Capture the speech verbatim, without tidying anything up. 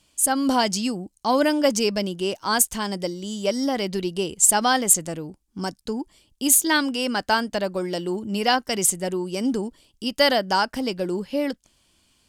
ಸಂಭಾಜಿಯು ಔರಂಗಜೇಬನಿಗೆ ಆಸ್ಥಾನದಲ್ಲಿ ಎಲ್ಲರೆದುರಿಗೆ ಸವಾಲೆಸೆದರು ಮತ್ತು ಇಸ್ಲಾಂಗೆ ಮತಾಂತರಗೊಳ್ಳಲು ನಿರಾಕರಿಸಿದರು ಎಂದು ಇತರ ದಾಖಲೆಗಳು ಹೇಳುತ್ತವೆ.